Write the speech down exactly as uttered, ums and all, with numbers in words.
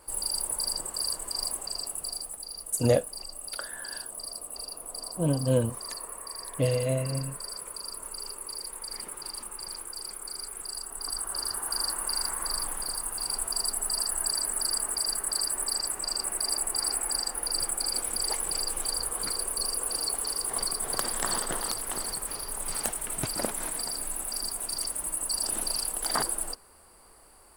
ね。うんうん。ええ。